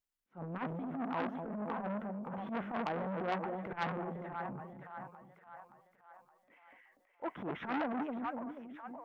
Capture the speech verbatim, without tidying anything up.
vom massiven Ausdruck kommt und hier vor allem der Granulität. Okay, schauen wir uns die